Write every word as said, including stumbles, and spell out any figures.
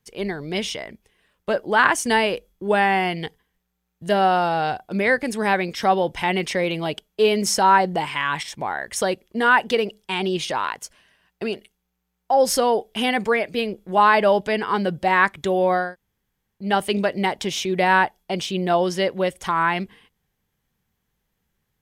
intermission. But last night when the Americans were having trouble penetrating like inside the hash marks, like not getting any shots. I mean, also Hannah Brandt being wide open on the back door, nothing but net to shoot at, and she knows it with time.